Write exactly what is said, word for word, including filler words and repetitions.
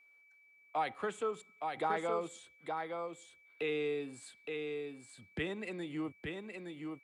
All right, Christos, all right, Giagos, Giagos is is been in the U been in the U